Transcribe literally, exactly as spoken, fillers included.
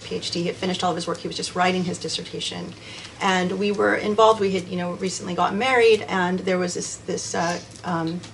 PhD. He had finished all of his work. He was just writing his dissertation, and we were involved. We had, you know, recently gotten married, and there was this this uh, um,